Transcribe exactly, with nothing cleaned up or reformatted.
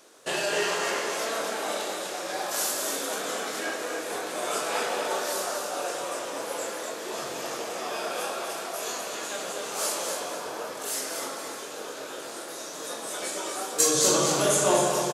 Sono